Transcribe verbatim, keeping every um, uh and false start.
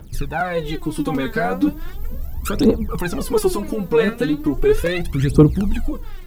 Cidade, consulta ao mercado. Oferecemos uma solução completa ali para o prefeito, para o gestor público,